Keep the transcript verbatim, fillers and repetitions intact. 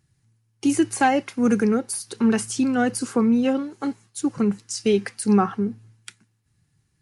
Diese Zeit wurde genutzt, um das Team neu zu formieren und zukunftsfähig zu machen.